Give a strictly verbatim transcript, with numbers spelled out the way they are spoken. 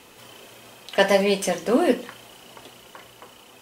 Когда ветер дует,